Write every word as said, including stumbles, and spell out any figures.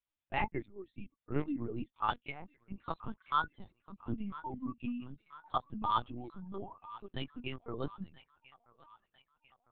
Backers will receive early release podcasts and custom content, including homebrew games, custom modules, and more. So thanks again for listening.